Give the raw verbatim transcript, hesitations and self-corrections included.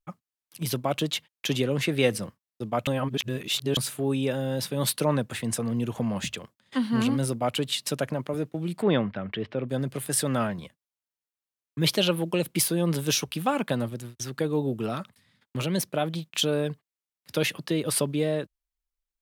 i zobaczyć, czy dzielą się wiedzą. Zobaczą swój, swoją stronę poświęconą nieruchomościom. Mhm. Możemy zobaczyć, co tak naprawdę publikują tam, czy jest to robione profesjonalnie. Myślę, że w ogóle wpisując w wyszukiwarkę, nawet w zwykłego Google'a, możemy sprawdzić, czy ktoś o tej osobie